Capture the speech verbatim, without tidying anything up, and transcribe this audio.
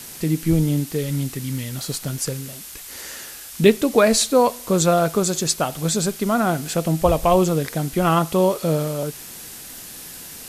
niente di più, niente, niente di meno sostanzialmente. Detto questo, cosa, cosa c'è stato? Questa settimana è stata un po' la pausa del campionato, eh,